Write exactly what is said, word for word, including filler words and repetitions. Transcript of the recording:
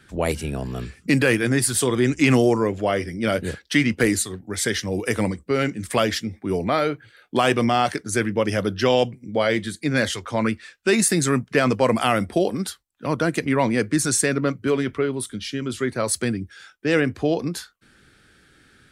waiting on them. Indeed, and this is sort of in, in order of waiting. You know, yeah. G D P is sort of recession or economic boom, inflation, we all know. Labour market, does everybody have a job, wages, international economy. These things are down the bottom are important. Oh, don't get me wrong. Yeah, business sentiment, building approvals, consumers, retail spending. They're important.